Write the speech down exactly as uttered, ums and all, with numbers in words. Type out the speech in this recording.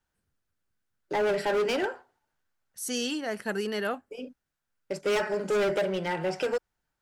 ¿La del jardinero? Sí, la del jardinero. Sí. Estoy a punto de terminarla. Es que voy